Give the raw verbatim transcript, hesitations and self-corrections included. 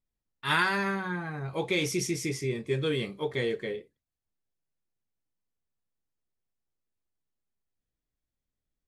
Ah, ok, sí, sí, sí, sí, entiendo bien. Ok, ok.